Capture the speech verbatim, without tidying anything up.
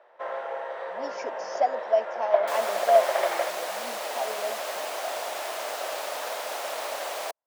We should celebrate our anniversary in the U K later.